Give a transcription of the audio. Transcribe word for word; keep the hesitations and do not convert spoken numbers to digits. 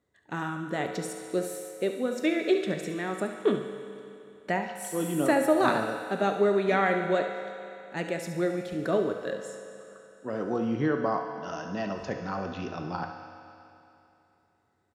Um, that just was, it was very interesting. And I was like, hmm, that well, you know, says a lot uh, about where we are and what, I guess, where we can go with this. Right. Well, you hear about uh, nanotechnology a lot